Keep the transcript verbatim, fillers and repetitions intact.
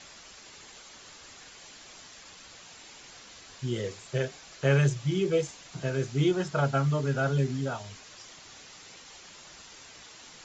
Yes, te, te desvives, te desvives tratando de darle vida a otros.